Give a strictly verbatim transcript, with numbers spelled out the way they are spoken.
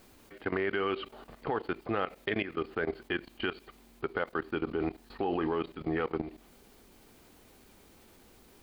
tomatoes. Of course, it's not any of those things. It's just the peppers that have been slowly roasted in the oven.